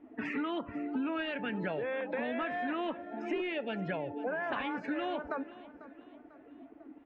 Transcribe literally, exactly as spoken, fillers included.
लो lawyer बन जाओ, commerce लो CA बन जाओ, साइंस लो